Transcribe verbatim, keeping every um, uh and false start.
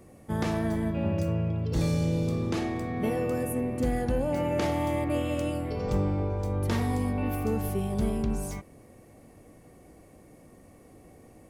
Feelings.